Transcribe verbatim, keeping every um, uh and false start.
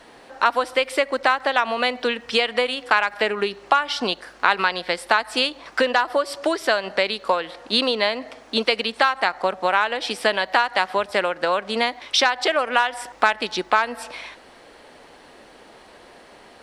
A fost executată la momentul pierderii caracterului pașnic al manifestației, când a fost pusă în pericol iminent integritatea corporală și sănătatea forțelor de ordine și a celorlalți participanți